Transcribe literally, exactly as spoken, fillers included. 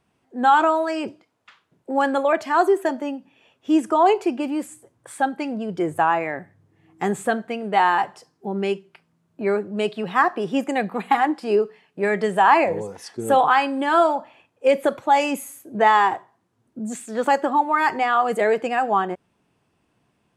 not only when the Lord tells you something, he's going to give you something you desire and something that will make your make you happy. He's going to grant you your desires. Oh, that's good. So I know it's a place that, just, just like the home we're at now, is everything I wanted.